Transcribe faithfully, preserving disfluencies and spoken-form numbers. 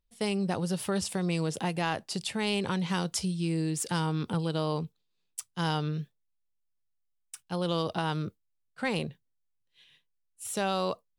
thing that was a first for me was I got to train on how to use um, a little, um, a little um, crane. So